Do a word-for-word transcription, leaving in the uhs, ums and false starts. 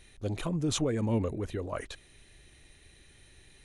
Then come this way a moment with your light.